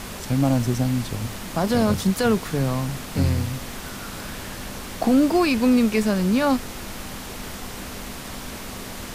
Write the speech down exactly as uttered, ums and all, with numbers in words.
살만한 세상이죠. 맞아요. 네. 진짜로 그래요. 네. 음. 공구이공님께서는요.